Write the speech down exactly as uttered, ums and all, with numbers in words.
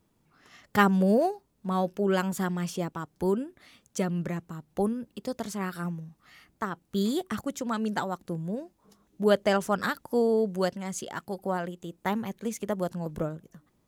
Kamu mau pulang sama siapapun, jam berapapun itu terserah kamu. Tapi aku cuma minta waktumu buat telepon aku, buat ngasih aku quality time, at least kita buat ngobrol gitu.